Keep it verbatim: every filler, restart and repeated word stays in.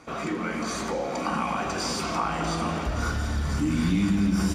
Human spawn, how I despise them. The